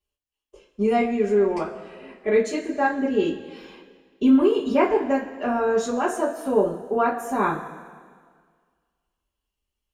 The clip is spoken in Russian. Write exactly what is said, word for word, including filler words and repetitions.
Ненавижу его. Короче, этот Андрей. И мы, я тогда э, жила с отцом, у отца.